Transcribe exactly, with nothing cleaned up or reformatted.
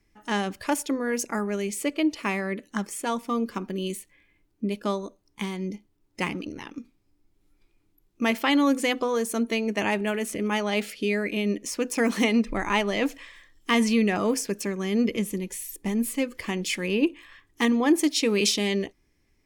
of customers are really sick and tired of cell phone companies nickel and diming them. My final example is something that I've noticed in my life here in Switzerland, where I live. As you know, Switzerland is an expensive country, and one situation